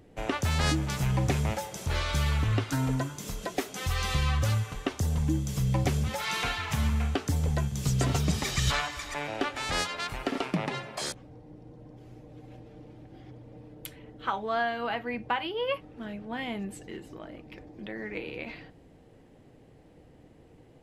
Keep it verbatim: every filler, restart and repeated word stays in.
Hello everybody. My lens is like dirty.